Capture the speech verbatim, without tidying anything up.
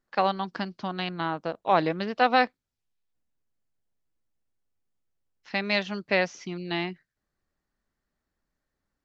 que ela não cantou nem nada. Olha, mas eu estava. Foi mesmo péssimo, né?